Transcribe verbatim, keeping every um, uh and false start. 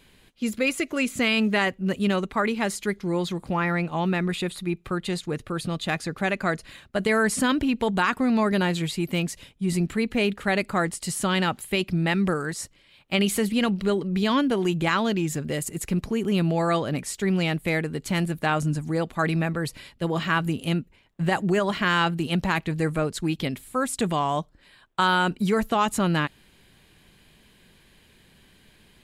He's basically saying that, you know, the party has strict rules requiring all memberships to be purchased with personal checks or credit cards. But there are some people, backroom organizers, he thinks, using prepaid credit cards to sign up fake members. And he says, you know, beyond the legalities of this, it's completely immoral and extremely unfair to the tens of thousands of real party members that will have the imp- that will have the impact of their votes weakened. First of all, um, your thoughts on that?